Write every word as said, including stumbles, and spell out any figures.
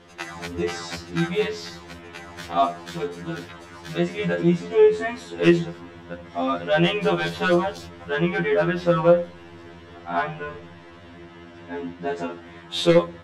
this E V S. Uh, so the, basically the E C two instance is uh, running the web server, running your database server, and, uh, and that's all. So